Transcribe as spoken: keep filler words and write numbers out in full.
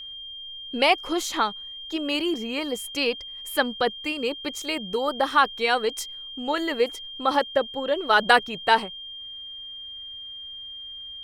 ਮੈਂ ਖੁਸ਼ ਹਾਂ ਕੀ ਮੇਰੀ ਰੀਅਲ ਅਸਟੇਟ ਸੰਪੱਤੀ ਨੇ ਪਿਛਲੇ ਦੋ ਦਹਾਕੀਆਂ ਵਿੱਚ ਮੁੱਲ ਵਿੱਚ ਮਹੱਤਵਪੂਰਨ ਵਾਧਾ ਕੀਤਾ ਹੈ।